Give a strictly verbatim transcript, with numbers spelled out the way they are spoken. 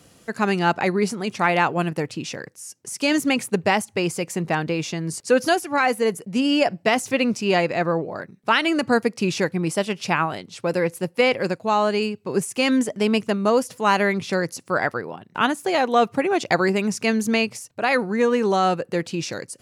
are coming up, I recently tried out one of their t-shirts. Skims makes the best basics and foundations, so it's no surprise that it's the best fitting tee I've ever worn. Finding the perfect t-shirt can be such a challenge, whether it's the fit or the quality, but with Skims, they make the most flattering shirts for everyone. Honestly, I love pretty much everything Skims makes, but I really love their t-shirts.